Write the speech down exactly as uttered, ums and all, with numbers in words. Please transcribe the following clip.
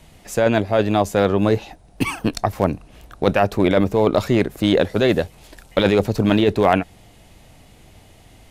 سان الحاج ناصر الرميح عفوا ودعته إلى مثواه الأخير في الحديدة، والذي وفته المنية عن